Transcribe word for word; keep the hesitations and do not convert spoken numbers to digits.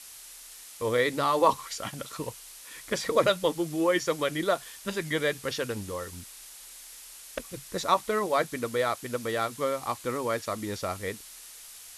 Okay, naawa ko sa anak ko. Kasi walang mabubuhay sa Manila. Tapos nag-rent pa siya ng dorm. Tapos after a while, pinabaya, pinabayaan ko. After a while, sabi niya sa akin,